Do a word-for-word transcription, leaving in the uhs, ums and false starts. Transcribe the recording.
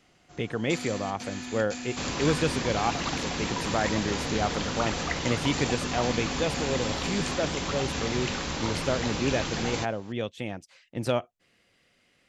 Baker Mayfield offense, where it, it was just a good offense. Like they could survive injuries to the offensive line. And if he could just elevate just a little, a few special plays per week, he was starting to do that, then they had a real chance. And so